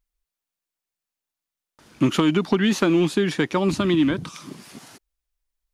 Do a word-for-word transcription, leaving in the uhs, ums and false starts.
Donc sur les deux produits, c'est annoncé jusqu'à quarante-cinq millimètres.